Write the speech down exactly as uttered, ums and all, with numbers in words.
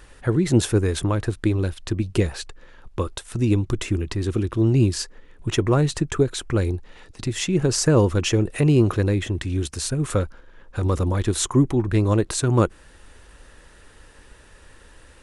Her reasons for this might have been left to be guessed, but for the importunities of a little niece, which obliged her to explain that if she herself had shown any inclination to use the sofa, her mother might have scrupled being on it so much.